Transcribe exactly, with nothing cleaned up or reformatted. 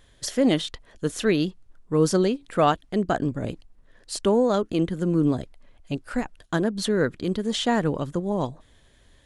Was finished, the three, Rosalie, Trot, and Button-Bright, stole out into the moonlight and crept unobserved into the shadow of the wall.